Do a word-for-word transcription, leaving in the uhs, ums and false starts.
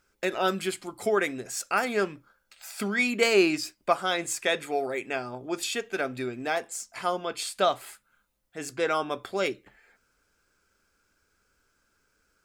and I'm just recording this. I am three days behind schedule right now with shit that I'm doing. That's how much stuff has been on my plate.